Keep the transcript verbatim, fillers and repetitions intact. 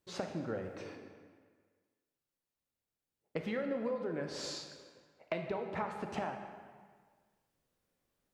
second grade. If you're in the wilderness and don't pass the test,